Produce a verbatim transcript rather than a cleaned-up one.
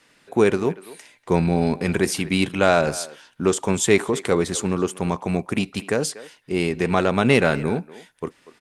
acuerdo como en recibir las, los consejos, que a veces uno los toma como críticas eh, de mala manera, ¿no?